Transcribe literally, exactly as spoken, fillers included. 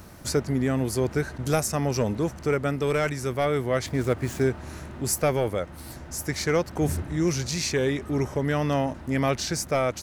set milionów złotych dla samorządów, które będą realizowały właśnie zapisy ustawowe. Z tych środków już dzisiaj uruchomiono niemal trzysta